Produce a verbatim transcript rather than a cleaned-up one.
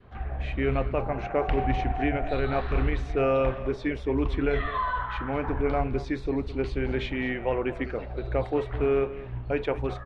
și în atac am jucat cu o disciplină care ne-a permis să găsim soluțiile și în momentul în care le-am găsit soluțiile să le și valorificăm. Cred că a fost, aici a fost